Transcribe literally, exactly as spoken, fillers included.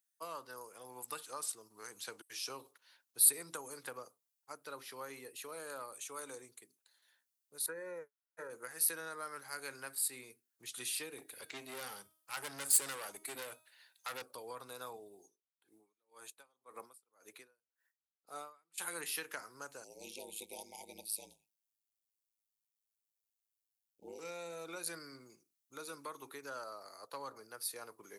اه ده انا ما بفضاش اصلا بسبب الشغل. بس امتى وامتى بقى؟ حتى لو شويه شويه شويه قليلين كده. بس ايه، بحس ان انا بعمل حاجه لنفسي مش للشركه اكيد، يعني حاجه لنفسي انا بعد كده، حاجه تطورني انا و... ولو هشتغل بره مصر بعد كده. آه مش حاجه للشركه عامه، مش حاجه للشركه، اهم حاجه نفسي انا. ولازم لازم برضو كده اطور من نفسي يعني كل